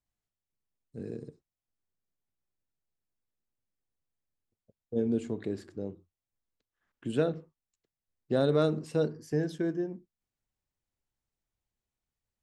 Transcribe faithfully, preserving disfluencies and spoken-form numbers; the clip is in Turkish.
Ee, Benim de çok eskiden. Güzel. Yani ben sen, senin söylediğin